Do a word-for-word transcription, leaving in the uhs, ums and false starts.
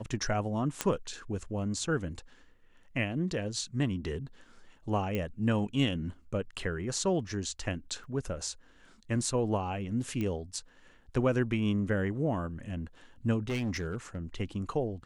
to travel on foot with one servant, and, as many did, lie at no inn, but carry a soldier's tent with us, and so lie in the fields, the weather being very warm, and no danger from taking cold.